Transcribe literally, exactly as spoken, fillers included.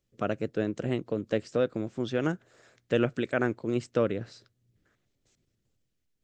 para que tú entres en contexto de cómo funciona, te lo explicarán con historias.